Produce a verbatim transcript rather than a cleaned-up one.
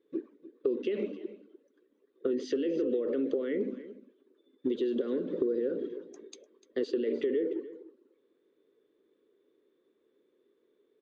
Okay, I will select the bottom point which is down over here. I selected it.